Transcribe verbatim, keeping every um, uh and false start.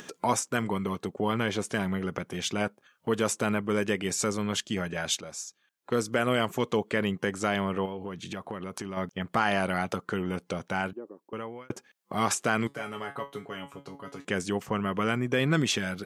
Azt nem gondoltuk volna, és az tényleg meglepetés lett, hogy aztán ebből egy egész szezonos kihagyás lesz. Közben olyan fotók keringtek Zionról, hogy gyakorlatilag ilyen pályára álltak körülötte a tárgyak, akkora volt. Aztán utána már kaptunk olyan fotókat, hogy kezd jó formában lenni, de én nem is erre,